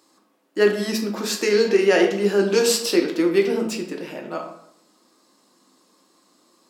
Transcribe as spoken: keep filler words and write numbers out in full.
jeg lige sådan kunne stille det, jeg ikke lige havde lyst til. Det er jo i virkeligheden tit det, det handler om.